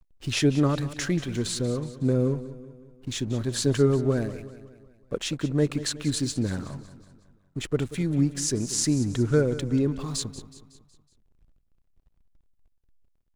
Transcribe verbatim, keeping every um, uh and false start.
He should not have treated her so, no, he should not have sent her away, but she could make excuses now, which but a few weeks since seemed to her to be impossible.